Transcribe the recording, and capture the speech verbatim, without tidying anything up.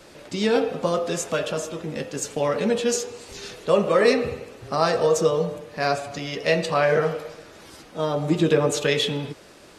Dear about this by just looking at these four images. Don't worry, I also have the entire um, video demonstration